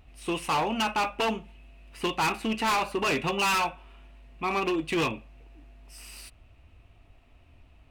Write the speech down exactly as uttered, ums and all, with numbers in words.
số sáu Natapong, số tám Su Chao, số bảy Thông Lao mang mang đội trưởng,